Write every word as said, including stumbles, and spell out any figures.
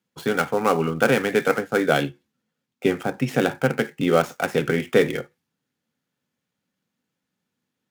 de una forma voluntariamente trapezoidal, que enfatiza las perspectivas hacia el presbiterio.